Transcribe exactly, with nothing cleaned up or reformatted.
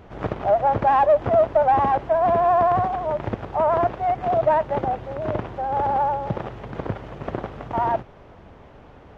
Everybody keep the lights on, oh, take me back to the beach.